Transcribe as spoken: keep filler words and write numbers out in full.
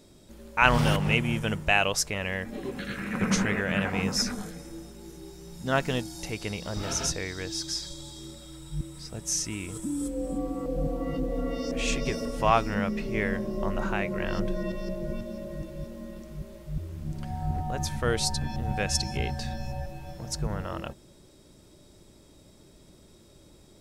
I don't know, maybe even a battle scanner would trigger enemies. Not gonna take any unnecessary risks. So let's see. I should get Wagner up here on the high ground. Let's first investigate what's going on up